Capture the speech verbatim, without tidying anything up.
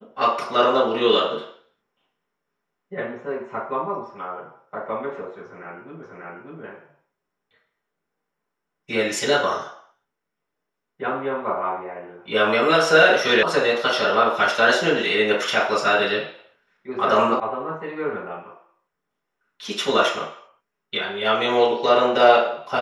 attıklarında vuruyorlardır. Yani mesela saklanmaz mısın abi? Saklanmaya çalışıyorsun herhalde değil mi? Sen herhalde değil mi? Diğerlisine bağlı. Yamyamlar abi yani. Yamyamlarsa şöyle sen net kaçarım abi. Kaç tanesini öldürüyor elinde bıçakla sadece. Yok, Adam... Adamlar seni görmedi ama. Hiç ulaşmam. Yani yamyam olduklarında